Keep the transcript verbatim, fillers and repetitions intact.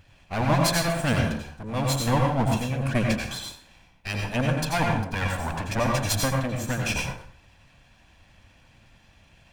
I once had a friend, the most noble of human creatures, and am entitled, therefore, to judge respecting friendship.